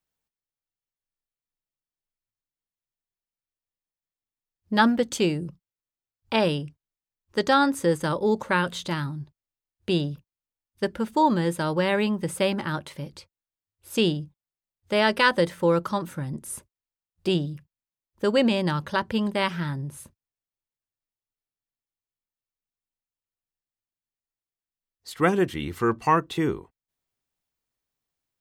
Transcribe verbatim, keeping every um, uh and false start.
Number two. A. The dancers are all crouched down. B. The performers are wearing the same outfit. C. They are gathered for a conference. D. The women are clapping their hands. Strategy for Part two.